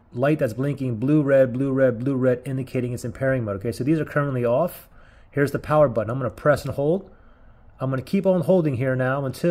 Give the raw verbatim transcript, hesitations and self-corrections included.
light that's blinking blue, red, blue, red, blue, red, indicating it's in pairing mode. Okay, so these are currently off. Here's the power button. I'm going to press and hold. I'm going to keep on holding here now until